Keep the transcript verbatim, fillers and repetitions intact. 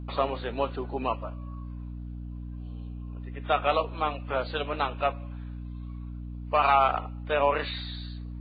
Sama saya mau dihukum apa? Jadi kita kalau memang berhasil menangkap para teroris